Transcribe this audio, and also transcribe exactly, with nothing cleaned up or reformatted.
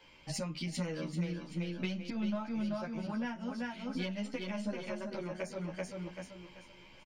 Son quince de dos mil veintiuno, está acumulado, y en este caso la casa Toluca, Toluca, Toluca, Toluca.